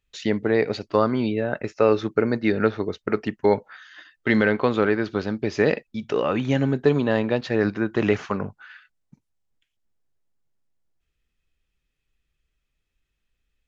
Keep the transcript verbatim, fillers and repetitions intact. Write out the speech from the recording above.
Siempre, o sea, toda mi vida he estado súper metido en los juegos, pero tipo, primero en consola y después en P C, y todavía no me termina de enganchar el de teléfono.